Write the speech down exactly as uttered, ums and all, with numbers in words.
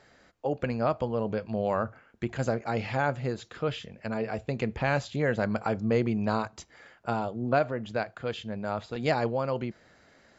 opening up a little bit more because I, I have his cushion. And I, I think in past years, I'm, I've maybe not uh, leveraged that cushion enough. So, yeah, I want O B